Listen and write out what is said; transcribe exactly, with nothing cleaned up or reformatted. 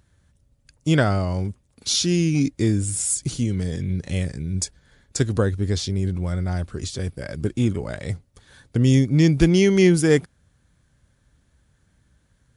you know, she is human and took a break because she needed one, and I appreciate that. But either way, the mu- the new music